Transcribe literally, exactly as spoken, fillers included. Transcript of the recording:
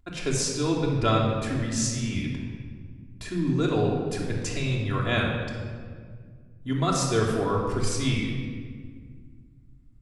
Much has still been done to recede, too little to attain your end. You must therefore proceed.